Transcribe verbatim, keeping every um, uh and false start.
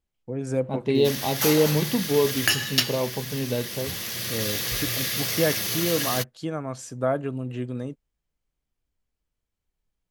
Pois é, A T I é, porque a T I é muito boa, bicho, assim, pra oportunidade, sabe? é, tipo, porque aqui, eu- aqui na nossa cidade, eu não digo nem